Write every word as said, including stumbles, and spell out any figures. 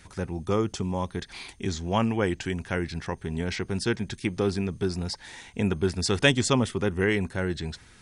that will go to market is one way to encourage entrepreneurship and certainly to keep those in the business in the business. So thank you so much for that. Very encouraging.